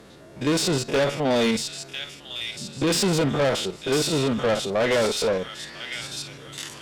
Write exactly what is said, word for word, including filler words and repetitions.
this is definitely, this is impressive. This is impressive, I gotta say.